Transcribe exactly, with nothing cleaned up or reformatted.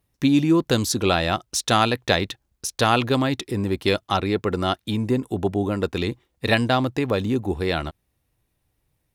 പീലിയോതെംസുകളായ stalactite, stalagmite എന്നിവയ്ക്ക് അറിയപ്പെടുന്ന Indian ഉപഭൂഖണ്ഡത്തിലെ രണ്ടാമത്തെ വലിയ ഗുഹയാണ്.